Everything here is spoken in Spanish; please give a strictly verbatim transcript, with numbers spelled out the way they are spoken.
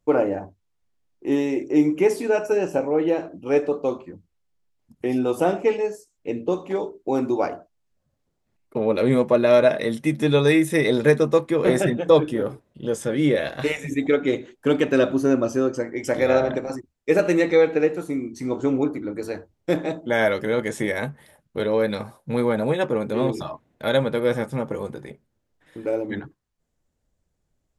por allá. Eh, ¿en qué ciudad se desarrolla Reto Tokio? ¿En Los Ángeles, en Tokio o en Dubái? Como la misma palabra, el título le dice, el reto Tokio es en Tokio. Lo sabía. Sí, sí, sí, creo que, creo que te la puse demasiado exa- exageradamente Claro, fácil. Esa tenía que haberte hecho sin, sin opción múltiple, aunque sea. claro, creo que sí, ¿ah? Pero bueno, muy buena, muy buena pregunta, me ha Sí, gustado. Ahora me toca hacerte una pregunta a ti. dale, Bueno, amigo.